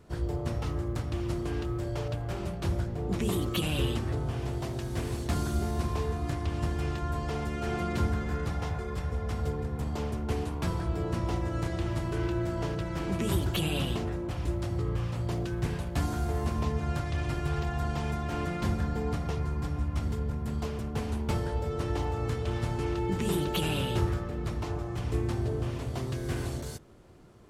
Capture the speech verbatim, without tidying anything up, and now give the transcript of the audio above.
Be game. Be game. Be game.